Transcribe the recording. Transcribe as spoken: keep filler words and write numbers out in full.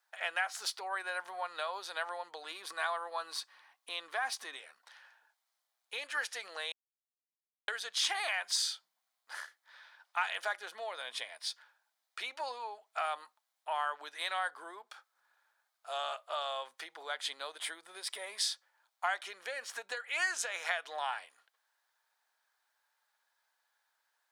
And that's the story that everyone knows and everyone believes, and now everyone's invested in. Interestingly, there's a chance, I, in fact, there's more than a chance, people who um, are within our group uh, of people who actually know the truth of this case are convinced that there is a headline.